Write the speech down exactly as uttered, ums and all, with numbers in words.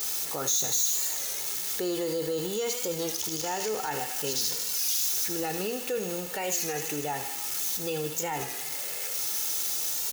cosas, pero deberías tener cuidado al hacerlo. Tu lamento nunca es natural, neutral.